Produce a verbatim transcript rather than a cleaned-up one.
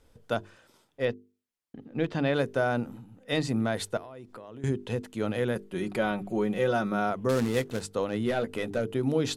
että, että nythän eletään ensimmäistä aikaa, lyhyt hetki on eletty ikään kuin elämää Bernie Ecclestonen jälkeen. Täytyy muistaa,